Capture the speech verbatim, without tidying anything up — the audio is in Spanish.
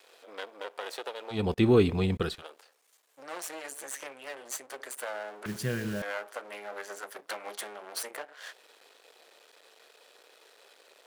me, me pareció también muy emotivo y muy impresionante. No, sí, es, es genial. Siento que esta brecha de la edad también a veces afecta mucho en la música.